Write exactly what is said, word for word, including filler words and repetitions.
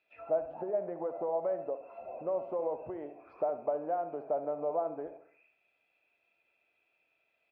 La gente in questo momento non solo qui sta sbagliando e sta andando avanti